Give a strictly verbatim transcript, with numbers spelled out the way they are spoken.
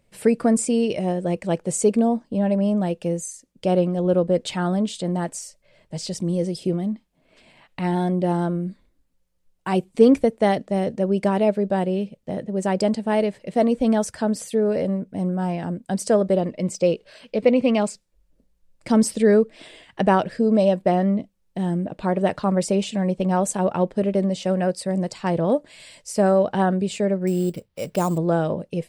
frequency, uh, like like the signal, you know what I mean, like is getting a little bit challenged, and that's that's just me as a human. And um, I think that that that, that we got everybody that, that was identified. If if anything else comes through in in my, um, I'm still a bit in, in state. If anything else comes through about who may have been um, a part of that conversation or anything else, I'll, I'll put it in the show notes or in the title. So um, be sure to read it down below if